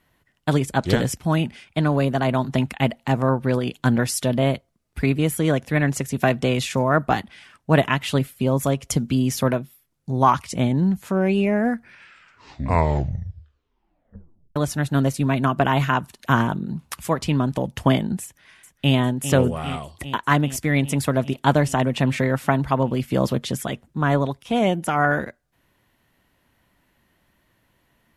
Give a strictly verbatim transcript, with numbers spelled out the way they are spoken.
at least up yeah. to this point, in a way that I don't think I'd ever really understood it previously. Like three hundred sixty-five days, sure, but what it actually feels like to be sort of locked in for a year. Um, listeners know this, you might not, but I have um, fourteen-month-old twins. And so oh, wow. I'm experiencing sort of the other side, which I'm sure your friend probably feels, which is like my little kids are